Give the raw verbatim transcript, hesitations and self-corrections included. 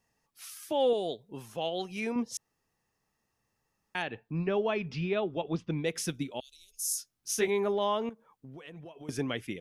full volume. I had no idea what was the mix of the audience singing along and what was in my theater.